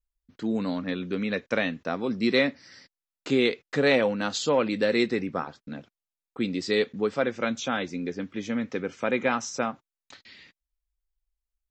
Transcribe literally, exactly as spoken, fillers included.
ventuno, nel duemilatrenta, vuol dire che crea una solida rete di partner. Quindi se vuoi fare franchising semplicemente per fare cassa,